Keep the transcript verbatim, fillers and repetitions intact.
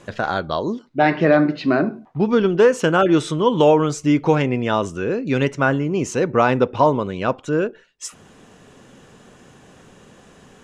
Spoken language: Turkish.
Efe Erdal. Ben Kerem Biçmen. Bu bölümde senaryosunu Lawrence D. Cohen'in yazdığı, yönetmenliğini ise Brian De Palma'nın yaptığı